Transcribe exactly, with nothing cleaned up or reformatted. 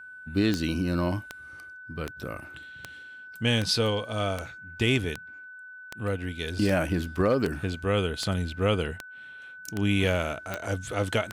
busy, you know. But uh, man, so uh, David Rodriguez, yeah, his brother, his brother, Sonny's brother. We, uh, I've, I've gotten